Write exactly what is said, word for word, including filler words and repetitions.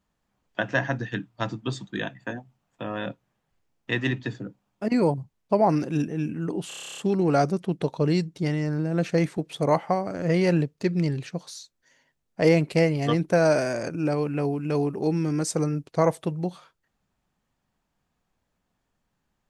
هتلاقي حد حلو هتتبسطوا يعني، فاهم؟ فهي دي اللي بتفرق. ايوه طبعا، ال- ال- الاصول والعادات والتقاليد يعني اللي انا شايفه بصراحة هي اللي بتبني الشخص ايا كان. يعني بالظبط. انت لو لو لو الام مثلا بتعرف تطبخ